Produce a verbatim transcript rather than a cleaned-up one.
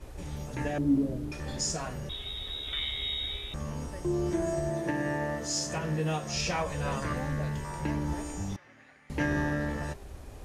And then the sun. Standing up, shouting out.